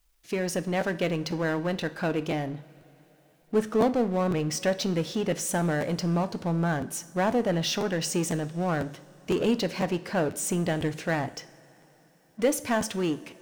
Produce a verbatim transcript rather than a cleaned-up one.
Fears of never getting to wear a winter coat again. With global warming stretching the heat of summer into multiple months rather than a shorter season of warmth, the age of heavy coats seemed under threat. This past week,